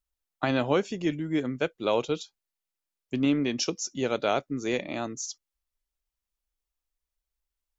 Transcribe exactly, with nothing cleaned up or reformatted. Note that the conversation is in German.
Eine häufige Lüge im Web lautet: Wir nehmen den Schutz Ihrer Daten sehr ernst.